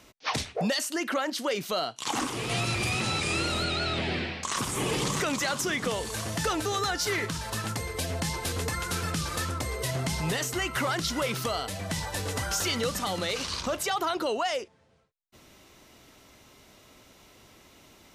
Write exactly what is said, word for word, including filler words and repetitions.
Nestle Crunch Wafer， 更加脆口，更多乐趣。Nestle Crunch Wafer， 现有草莓和焦糖口味。